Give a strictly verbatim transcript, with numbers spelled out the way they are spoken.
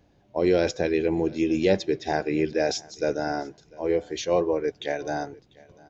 آیا از طریق مدیریت به تغییر دست زدند؟ آیا فشار وارد کردند؟